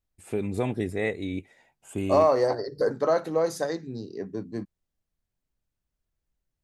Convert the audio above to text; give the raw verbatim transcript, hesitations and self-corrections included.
في نظام غذائي، في. اه يعني انت انت رايك اللي هو يساعدني